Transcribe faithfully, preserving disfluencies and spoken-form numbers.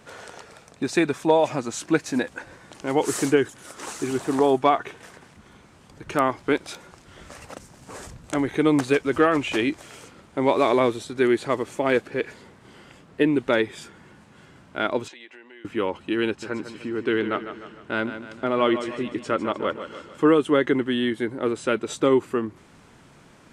you'll see the floor has a split in it. Now what we can do is we can roll back the carpet and we can unzip the ground sheet, and what that allows us to do is have a fire pit in the base. Uh, obviously you'd remove your, your inner tents if you were doing that, um, and allow you to heat your tent that way. For us, we're going to be using, as I said, the stove from